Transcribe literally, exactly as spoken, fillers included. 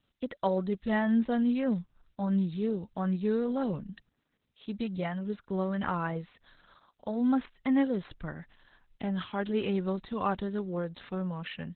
It all depends on you, on you, on you alone." He began with glowing eyes, almost in a whisper, and hardly able to utter the words for emotion.